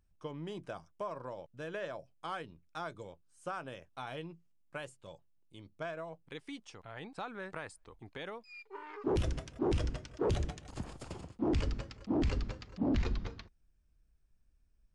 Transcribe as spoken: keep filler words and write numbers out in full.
commita, porro, deleo, ein, ago, sane, ein, presto, impero, reficcio, ein, salve, presto, impero.